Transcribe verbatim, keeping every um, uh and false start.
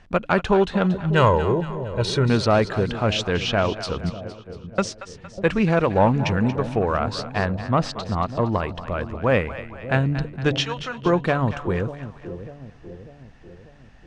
But I told him no, as soon as I could hush their shouts of us, that we had a long journey before us, and must not alight by the way. And the children broke out with,